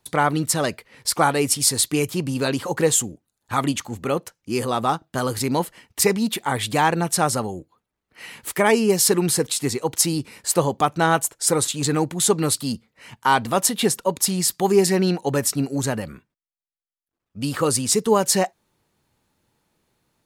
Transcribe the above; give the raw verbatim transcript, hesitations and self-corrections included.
správný celek, skládající se z pěti bývalých okresů. Havlíčkův Brod, Jihlava, Pelhřimov, Třebíč a Žďár nad Sázavou. V kraji je sedm set čtyři obcí, z toho patnáct s rozšířenou působností a dvacet šest obcí s pověřeným obecním úřadem. Výchozí situace